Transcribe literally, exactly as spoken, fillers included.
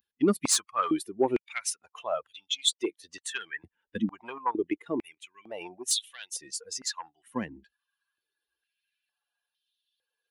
It must be supposed that what had passed at the club had induced Dick to determine that it would no longer become him to remain with Sir Francis as his humble friend.